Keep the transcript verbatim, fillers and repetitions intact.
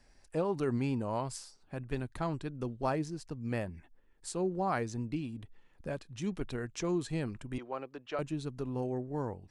Elder Minos had been accounted the wisest of men, so wise indeed that Jupiter chose him to be one of the judges of the lower world.